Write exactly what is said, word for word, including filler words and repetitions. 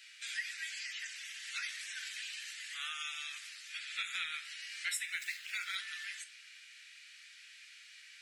Uh, resting, resting.